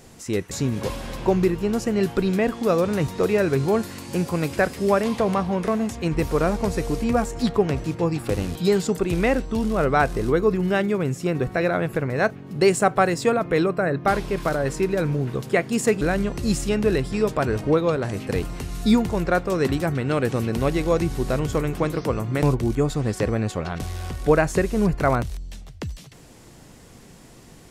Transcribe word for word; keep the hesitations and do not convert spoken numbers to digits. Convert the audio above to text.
siete cinco, convirtiéndose en el primer jugador en la historia del béisbol en conectar cuarenta o más jonrones en temporadas consecutivas y con equipos diferentes. Y en su primer turno al bate, luego de un año venciendo esta grave enfermedad, desapareció la pelota del parque para decirle al mundo que aquí seguía el año y siendo elegido para el Juego de las Estrellas. Y un contrato de ligas menores donde no llegó a disputar un solo encuentro con los Mets, orgullosos de ser venezolanos, por hacer que nuestra banda